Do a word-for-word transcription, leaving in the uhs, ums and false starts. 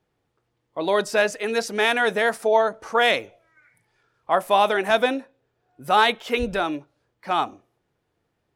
Our Lord says, in this manner, therefore, pray. Our Father in heaven, thy kingdom come.